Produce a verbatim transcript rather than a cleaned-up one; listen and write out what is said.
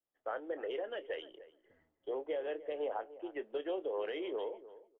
पाकिस्तान में नहीं रहना चाहिए, क्योंकि अगर कहीं हक की जद्दोजहद हो रही हो